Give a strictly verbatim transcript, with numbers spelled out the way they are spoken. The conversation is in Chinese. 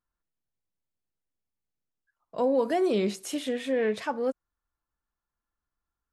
哦，我跟你其实是差不多。